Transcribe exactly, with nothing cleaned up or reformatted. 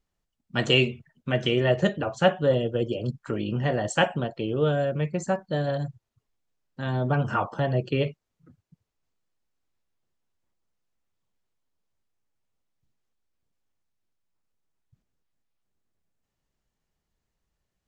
mà chị mà chị là thích đọc sách về về dạng truyện hay là sách mà kiểu ờ, mấy cái sách ờ, ờ, văn học hay này kia?